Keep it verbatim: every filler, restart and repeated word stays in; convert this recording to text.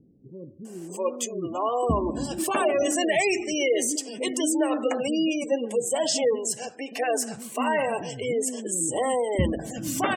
For too long, fire is an atheist. It does not believe in possessions because fire is Zen. Fire